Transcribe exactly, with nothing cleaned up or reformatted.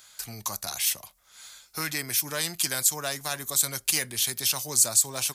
munkatársa. Hölgyeim és uraim, kilenc óráig várjuk az önök kérdéseit és a hozzászólásokat.